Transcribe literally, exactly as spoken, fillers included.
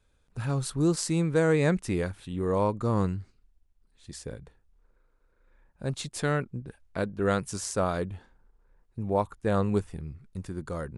"The house will seem very empty after you are all gone," she said. And she turned at Durrance's side and walked down with him into the garden.